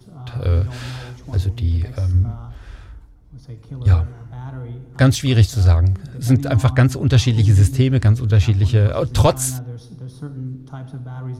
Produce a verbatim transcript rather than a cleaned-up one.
äh, also die, ähm, ja, ganz schwierig zu sagen. Es sind einfach ganz unterschiedliche Systeme, ganz unterschiedliche, trotz